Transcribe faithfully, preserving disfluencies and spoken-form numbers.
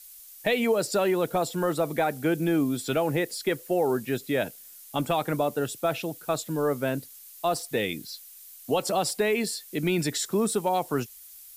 Hey, U S Cellular customers, I've got good news, so don't hit skip forward just yet. I'm talking about their special customer event, Us Days. What's Us Days? It means exclusive offers